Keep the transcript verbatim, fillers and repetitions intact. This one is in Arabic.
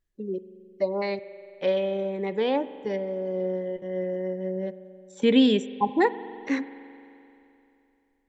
ماشي، تمام. آه نبات، آه سيريس، عارفة؟